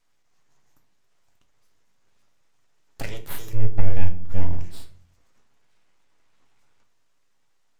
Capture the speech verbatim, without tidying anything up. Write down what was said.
Прикинь, блядь, делать.